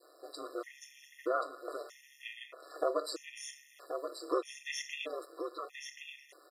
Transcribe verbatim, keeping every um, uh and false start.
into the ground. Now what's now what's good? Good.